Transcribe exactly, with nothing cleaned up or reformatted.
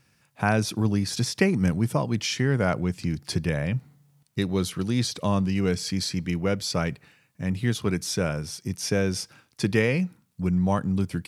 has released a statement. We thought we'd share that with you today. It was released on the U S C C B website, and here's what it says. It says, "Today, when Martin Luther